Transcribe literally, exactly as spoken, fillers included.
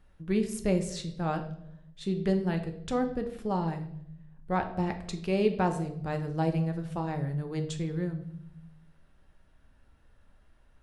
A brief space, she thought, she'd been like a torpid fly, brought back to gay buzzing by the lighting of a fire in a wintry room.